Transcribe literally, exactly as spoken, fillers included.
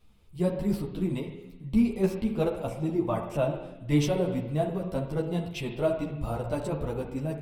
या त्रिसूत्रीने D S T करत असलेली वाटचाल देशाला विज्ञान व तंत्रज्ञान क्षेत्रातील भारताच्या प्रगतीला